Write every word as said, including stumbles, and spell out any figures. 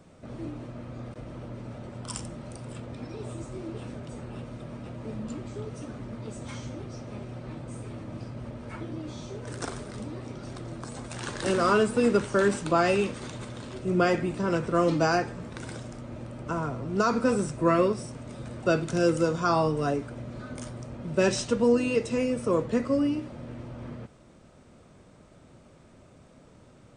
And honestly, the first bite, you might be kind of thrown back. Um, not because it's gross, but because of how like vegetable-y it tastes or pickly.